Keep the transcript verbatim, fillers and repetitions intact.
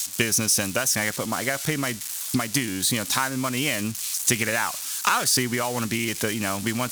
business and investing. I got to put my, I got to pay my my dues, you know, time and money in to get it out. Obviously, we all want to be at the, you know, we want